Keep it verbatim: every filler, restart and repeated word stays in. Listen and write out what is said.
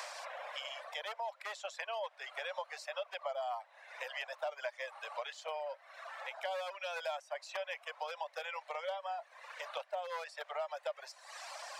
Y queremos que eso se note, y queremos que se note para el bienestar de la gente. Por eso, en cada una de las acciones que podemos tener un programa, en Tostado ese programa está presente.